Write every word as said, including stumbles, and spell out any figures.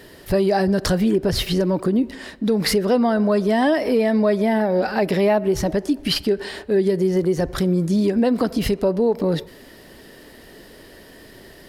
Enfin, à notre avis, il n'est pas suffisamment connu. Donc, c'est vraiment un moyen, et un moyen euh, agréable et sympathique, puisqu'il euh, y a des, des après-midi, même quand il ne fait pas beau, on peut